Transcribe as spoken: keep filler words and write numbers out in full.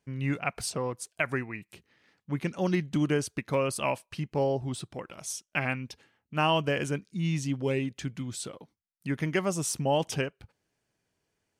new episodes every week. We can only do this because of people who support us. And now there is an easy way to do so. You can give us a small tip